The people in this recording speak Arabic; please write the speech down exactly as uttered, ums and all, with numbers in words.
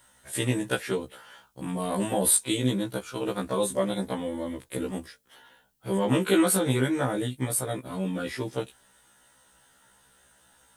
عارفين ان انت في شغل. هم هم واثقين ان انت في شغل، فانت غصب عنك انت ما ما بتكلمهمش. هو ممكن مثلا يرن عليك مثلا او ما يشوفك.